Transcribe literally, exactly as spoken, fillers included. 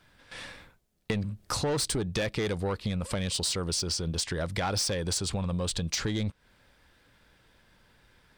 In close to a decade of working in the financial services industry, I've got to say this is one of the most intriguing